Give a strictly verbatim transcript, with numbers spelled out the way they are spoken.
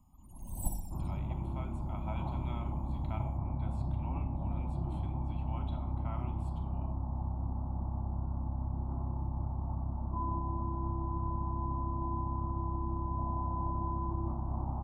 Drei ebenfalls erhaltene Musikanten des Knollbrunnens befinden sich heute am Karlstor.